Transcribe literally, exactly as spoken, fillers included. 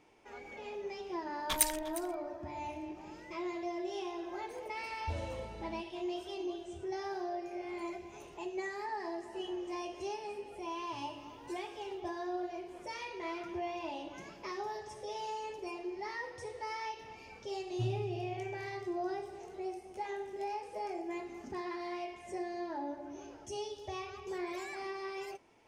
And they all open. I'm not only here one night, but I can make an explosion. And all those things I didn't say, wreck and bone inside my brain. I will scream them loud tonight. Can you hear my voice? This time this is my fight song. Take back my life.